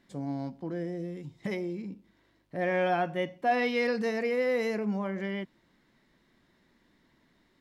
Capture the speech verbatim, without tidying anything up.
Son poulet, hey, elle a détaillé le derrière, moi j'ai